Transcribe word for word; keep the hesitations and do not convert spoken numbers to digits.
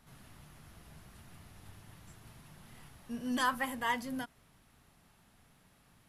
Na verdade, não.